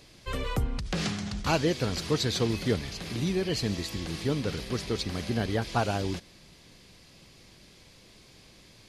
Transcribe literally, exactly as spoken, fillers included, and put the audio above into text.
A D Transcose Soluciones, líderes en distribución de repuestos y maquinaria para